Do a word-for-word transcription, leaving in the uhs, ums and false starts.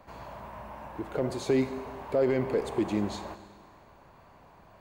We've come to see Dave Empet's pigeons.